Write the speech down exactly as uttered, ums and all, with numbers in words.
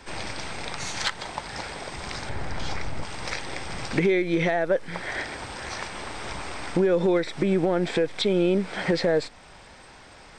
But here you have it. Wheel Horse B one fifteen. This has